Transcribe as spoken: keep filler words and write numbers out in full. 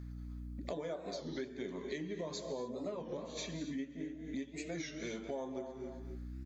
Ama yapmasını beklemiyorum. elli bas puanda ne yapar? Şimdi bir yetmiş beş puanlık